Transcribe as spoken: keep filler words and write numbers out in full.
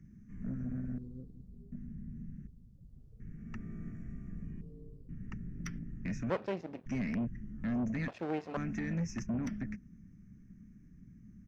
Okay, so I've updated the game, and the actual reason why I'm doing this is not because